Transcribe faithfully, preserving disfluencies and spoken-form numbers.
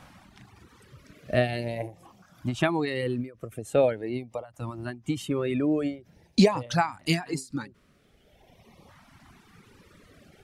Eh, diciamo che è il mio professore, perché io ho imparato tantissimo di lui. Ja, eh, klar, er ist mein